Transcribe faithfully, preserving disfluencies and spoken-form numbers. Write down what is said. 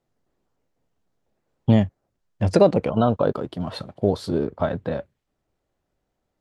ね。八ヶ岳は何回か行きましたね。コース変えて。